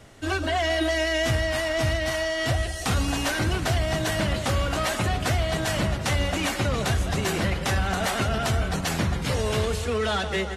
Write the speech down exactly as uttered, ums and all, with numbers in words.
उड़ा दे।